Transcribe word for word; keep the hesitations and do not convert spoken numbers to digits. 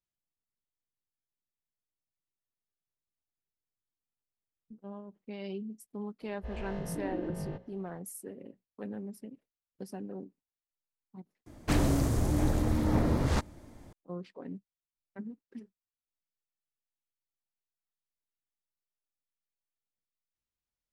Ok, es como que aferrándose a las últimas, eh, bueno, no sé, o sea, lo, oh, bueno. Ajá.